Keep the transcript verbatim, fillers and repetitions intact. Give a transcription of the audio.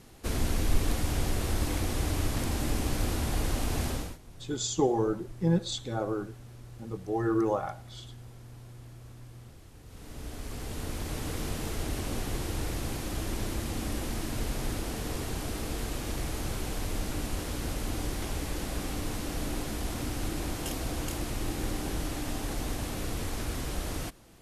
His sword in its scabbard, and the boy relaxed.